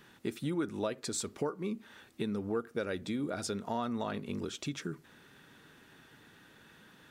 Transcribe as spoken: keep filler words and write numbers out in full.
If you would like to support me in the work that I do as an online English teacher,